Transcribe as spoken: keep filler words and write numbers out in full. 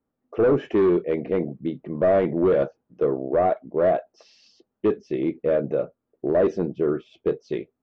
close to and can be combined with the Rotgrat Spitze and the Leisener Spitze.